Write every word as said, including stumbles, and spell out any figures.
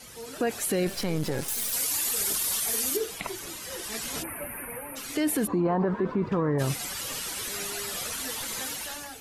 Click Save Changes. This is the end of the tutorial.